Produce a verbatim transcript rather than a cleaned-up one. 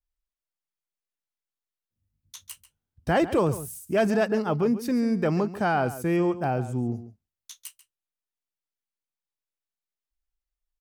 Titus ya ji daɗin abincin da muka sayo ɗazu.